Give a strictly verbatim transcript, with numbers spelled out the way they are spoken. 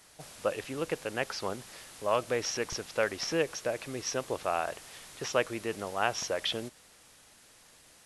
But if you look at the next one, log base six of thirty-six, that can be simplified, just like we did in the last section.